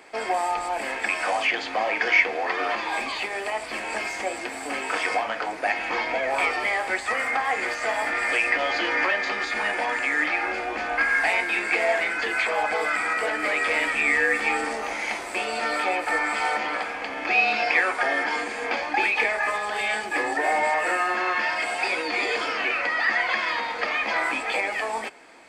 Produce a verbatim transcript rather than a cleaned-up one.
Water. Be cautious by the shore. Be sure that you play safely, cause you wanna go back for more. And never swim by yourself, because if friends who swim are near you, and you get into trouble, then they can't hear you. Be careful. Be careful. Be careful in the water. Indeed. Be careful.